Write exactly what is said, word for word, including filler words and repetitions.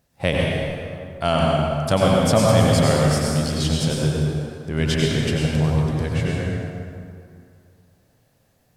Hey, um, someone, some famous artist, musician said that the rich get the rich and the poor get the picture.